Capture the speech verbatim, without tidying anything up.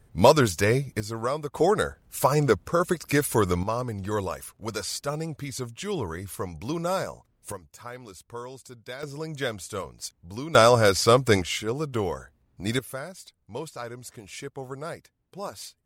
Mother's Day is around the corner. Find the perfect gift for the mom in your life with a stunning piece of jewelry from Blue Nile. From timeless pearls to dazzling gemstones, Blue Nile has something she'll adore. Need it fast? Most items can ship overnight. Plus,